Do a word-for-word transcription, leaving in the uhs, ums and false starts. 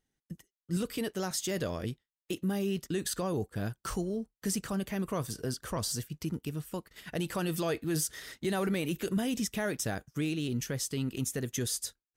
looking at The Last Jedi, it made Luke Skywalker cool because he kind of came across as, as cross as if he didn't give a fuck. And he kind of like was, you know what I mean? It made his character really interesting instead of just